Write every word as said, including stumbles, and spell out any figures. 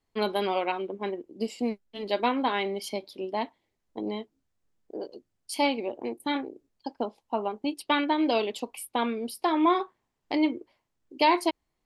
Sonradan öğrendim. Hani düşününce ben de aynı şekilde hani e, şey gibi hani sen takıl falan. Hiç benden de öyle çok istenmemişti ama hani gerçekten